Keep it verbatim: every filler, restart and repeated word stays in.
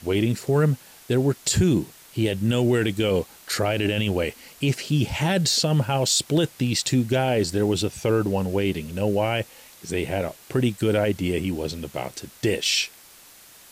waiting for him? There were two. He had nowhere to go. Tried it anyway. If he had somehow split these two guys, there was a third one waiting. You know why? Because they had a pretty good idea he wasn't about to dish.